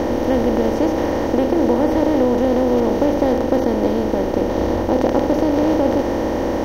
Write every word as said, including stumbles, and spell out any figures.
तरह की ड्रेसेस, लेकिन बहुत सारे लोग जो है ना वो लोगों को इस तरह पसंद नहीं करते। अच्छा, अब पसंद नहीं करते